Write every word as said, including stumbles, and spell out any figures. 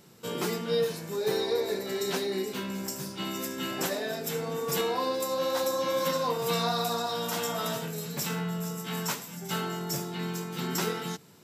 in this place, and you're all I need.